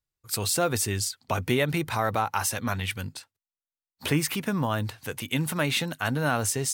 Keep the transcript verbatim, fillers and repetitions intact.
or services by B N P Paribas Asset Management. Please keep in mind that the information and analysis